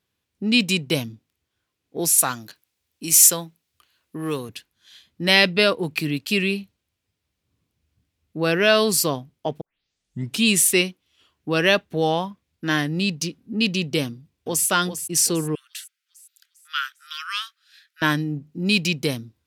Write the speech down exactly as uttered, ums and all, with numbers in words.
Nididem, Usang, Iso Road n'ebe okirikiri. Were ụzọ ọpụpụ nke ise were pụọ na Nididem, Usang, Iso Road ma nọrọ na Nididem